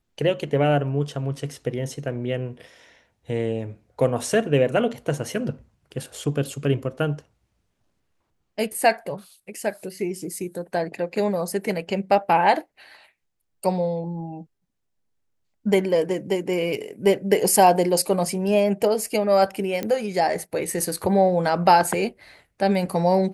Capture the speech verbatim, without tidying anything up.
Creo que te va a dar mucha, mucha experiencia y también eh, conocer de verdad lo que estás haciendo, que eso es súper, súper importante. Exacto, exacto, sí, sí, sí, total. Creo que uno se tiene que empapar como de, la- de, de, de, de- de- o sea, de los conocimientos que uno va adquiriendo y ya después eso es como una base, también como un